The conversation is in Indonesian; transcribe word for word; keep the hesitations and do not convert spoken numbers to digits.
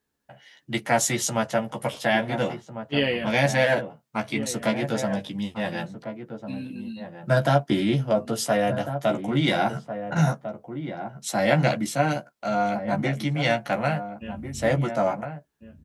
dikasih semacam kepercayaan gitu loh. Iya, iya. Makanya saya makin iya, suka iya, gitu iya. sama kimia kan. Suka gitu sama hmm. kimia kan. Nah tapi waktu saya nah, daftar tapi, kuliah, saya daftar kuliah, saya nggak bisa uh, ngambil kimia bisa, karena uh, saya buta warna.